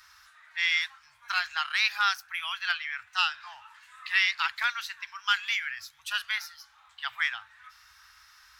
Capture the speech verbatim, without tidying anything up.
eh, tras las rejas, privados de la libertad, no, que acá nos sentimos más libres muchas veces que afuera.